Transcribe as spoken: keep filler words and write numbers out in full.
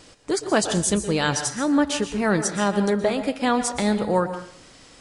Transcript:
This question simply asks how much your parents have in their bank accounts and or